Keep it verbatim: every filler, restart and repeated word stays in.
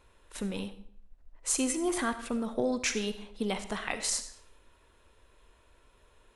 for me. Seizing his hat from the hall tree, he left the house.